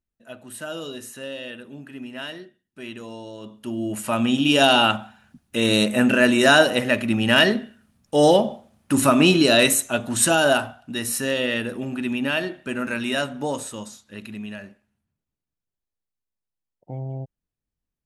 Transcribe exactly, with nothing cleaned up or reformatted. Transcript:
acusado de ser un criminal, pero tu familia eh, en realidad es la criminal, o tu familia es acusada de ser un criminal, pero en realidad vos sos el criminal.